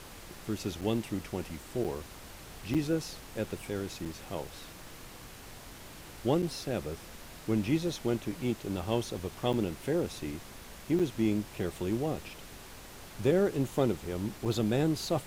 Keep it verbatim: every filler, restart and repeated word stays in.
verses one through twenty-four, Jesus at the Pharisee's house. One Sabbath, when Jesus went to eat in the house of a prominent Pharisee, he was being carefully watched. There in front of him was a man suffering